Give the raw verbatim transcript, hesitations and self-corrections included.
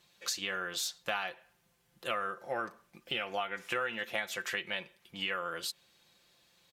years that, or, or, you know, longer during your cancer treatment years,